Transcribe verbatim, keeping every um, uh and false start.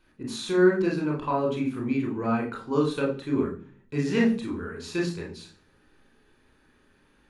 It served as an apology for me to ride close up to her, as if to her assistance.